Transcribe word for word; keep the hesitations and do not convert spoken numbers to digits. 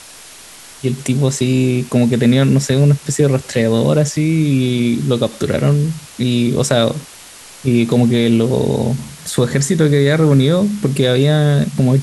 Y el tipo así, como que tenía, no sé, una especie de rastreador así, y lo capturaron. Y, o sea, y como que lo, su ejército que había reunido, porque había como